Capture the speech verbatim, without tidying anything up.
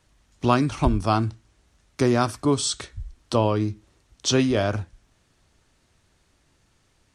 Blaen Rhonddan, Gaeafgwsg, doi, Dreier,